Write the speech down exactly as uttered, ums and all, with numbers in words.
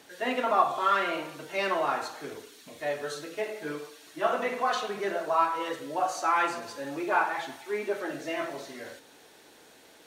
If you're thinking about buying the panelized coupe, okay, versus the kit coupe, the other big question we get a lot is what sizes, and we got actually three different examples here.